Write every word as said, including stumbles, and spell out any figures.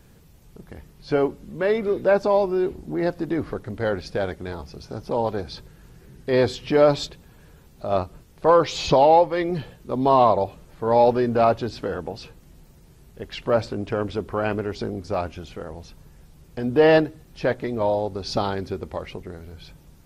Okay, so that's all that we have to do for comparative static analysis. That's all it is. It's just uh, first solving the model for all the endogenous variables expressed in terms of parameters and exogenous variables, and then checking all the signs of the partial derivatives.